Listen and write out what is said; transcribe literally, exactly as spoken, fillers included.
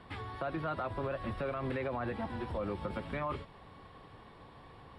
साथ ही साथ आपको मेरा इंस्टाग्राम मिलेगा, वहाँ जाके आप मुझे फॉलो कर सकते हैं। और